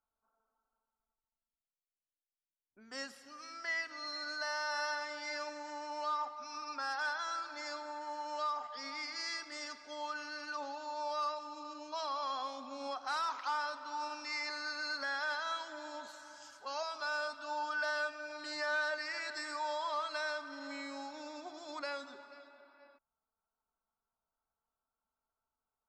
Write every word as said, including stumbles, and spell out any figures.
بسم الله الرحمن الرحيم قل هو الله أحد الله الصمد لم يلد ولم يولد